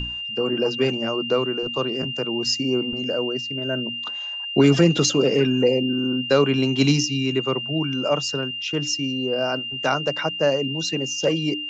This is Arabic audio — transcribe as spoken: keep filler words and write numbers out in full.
الدوري الاسباني او الدوري الايطالي انتر وسي ميل او اي سي ميلان ويوفنتوس، ال- الدوري الانجليزي ليفربول ارسنال تشيلسي. انت عندك حتى الموسم السيء